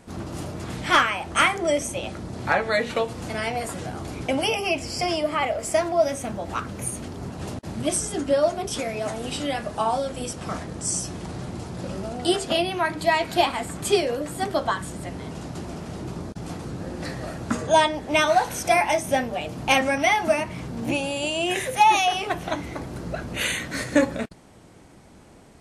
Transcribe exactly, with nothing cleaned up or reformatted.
Hi, I'm Lucy. I'm Rachel. And I'm Isabel. And we are here to show you how to assemble the Simple Box. This is a bill of material, and you should have all of these parts. Each eighty mark drive kit has two Simple Boxes in it. Now let's start assembling. And remember, be safe!